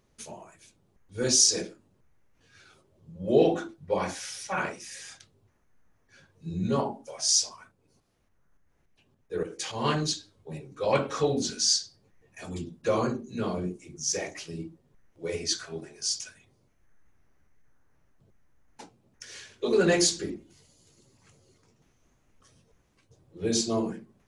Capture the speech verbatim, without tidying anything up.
five. Verse seven. Walk by faith, not by sight. There are times when God calls us and we don't know exactly where he's calling us to. Look at the next bit. Verse nine.